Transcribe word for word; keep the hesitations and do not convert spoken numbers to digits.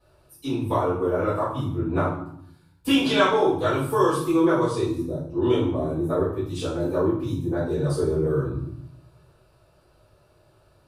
involved with a lot of people not thinking about. And the first thing I'm ever say is that, remember, it's a repetition and it's a repeating again, that's how you learn.